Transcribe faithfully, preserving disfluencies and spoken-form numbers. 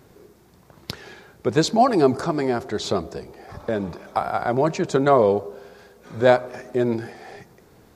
But this morning I'm coming after something. And I, I want you to know that in